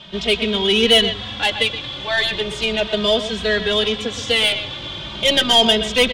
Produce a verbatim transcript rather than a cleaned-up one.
and taking the lead, and I think where you've been seeing that the most is their ability to stay in the moment, stay